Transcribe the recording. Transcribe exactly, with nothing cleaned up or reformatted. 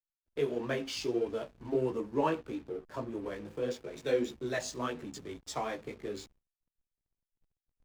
it will make sure that more of the right people come your way in the first place. Those less likely to be tire kickers,